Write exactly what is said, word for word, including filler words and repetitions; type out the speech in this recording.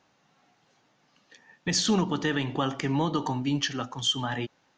Nessuno poteva in qualche modo convincerlo a consumare